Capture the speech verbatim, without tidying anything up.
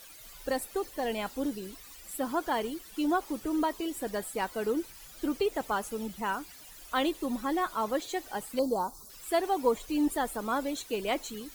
प्रस्तुत करण्यापूर्वी सहकारी किंवा कुटुंबातील सदस्याकडून त्रुटी तपासून घ्या आणि तुम्हाला आवश्यक असलेल्या सर्व गोष्टींचा समावेश केल्याची